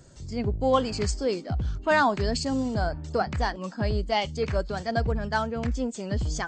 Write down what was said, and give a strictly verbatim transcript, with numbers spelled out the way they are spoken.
这个玻璃是碎的，会让我觉得生命的短暂。我们可以在这个短暂的过程当中尽情的去享